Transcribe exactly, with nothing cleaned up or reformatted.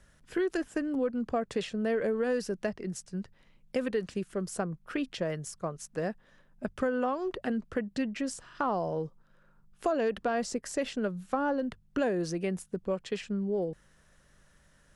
Through the thin wooden partition there arose at that instant, evidently from some creature ensconced there, a prolonged and prodigious howl, followed by a succession of violent blows against the partition wall.